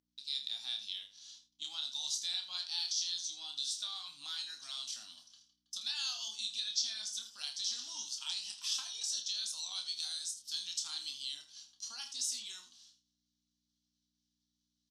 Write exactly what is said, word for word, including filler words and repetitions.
Again, I have here. You want to go standby actions. You want to do stomp, minor, ground tremor. So now you get a chance to practice your moves. I highly suggest a lot of you guys spend your time in here practicing your